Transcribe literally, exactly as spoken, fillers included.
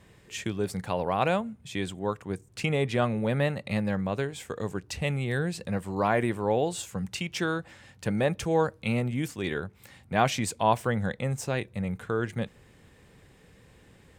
who lives in Colorado. She has worked with teenage young women and their mothers for over ten years in a variety of roles, from teacher to mentor and youth leader. Now she's offering her insight and encouragement.